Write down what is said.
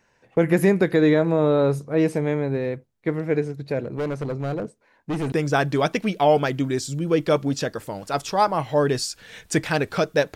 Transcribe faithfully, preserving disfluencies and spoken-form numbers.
Porque siento que, digamos, hay ese meme de ¿qué prefieres escuchar, las buenas o las malas? Dices, Things I do. I think we all might do this. As we wake up, we check our phones. I've tried my hardest to kind of cut that